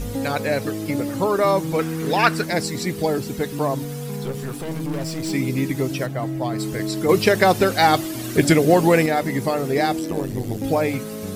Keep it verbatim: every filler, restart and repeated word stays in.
not ever even heard of, but lots of S E C players to pick from. So if you're a fan of the S E C, you need to go check out Prize Picks. Go check out their app. It's an award-winning app you can find on the App Store and Google Play.